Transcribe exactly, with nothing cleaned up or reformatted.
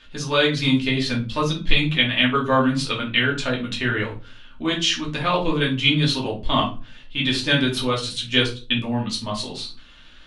His legs he encased in pleasant pink and amber garments of an airtight material, which, with the help of an ingenious little pump, he distended so as to suggest enormous muscles.